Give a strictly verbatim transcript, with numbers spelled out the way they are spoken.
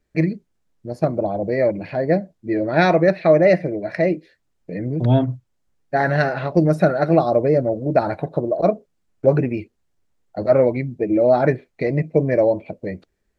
اجري مثلا بالعربيه ولا حاجه، بيبقى معايا عربيات حواليا فببقى خايف. فاهمني؟ تمام. يعني ه- هاخد مثلا اغلى عربيه موجوده على كوكب الارض واجري بيها، اجرب اجيب اللي هو عارف كاني في فورمولا واحد حرفيا.